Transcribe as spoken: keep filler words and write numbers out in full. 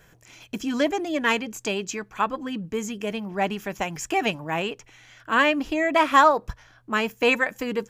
If you live in the United States, you're probably busy getting ready for Thanksgiving, right? I'm here to help. My favorite food of